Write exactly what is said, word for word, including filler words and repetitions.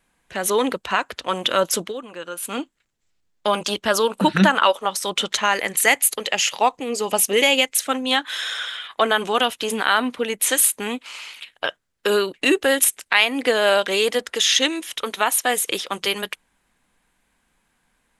Person gepackt und äh, zu Boden gerissen. Und die Person guckt Mhm. dann auch noch so total entsetzt und erschrocken, so, was will der jetzt von mir? Und dann wurde auf diesen armen Polizisten äh, äh, übelst eingeredet, geschimpft und was weiß ich und den mit